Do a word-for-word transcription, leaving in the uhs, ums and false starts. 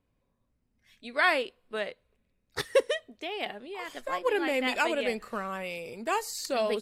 You're right, but damn, you have to fight that would have like made that, me. I would have yeah. been crying. That's so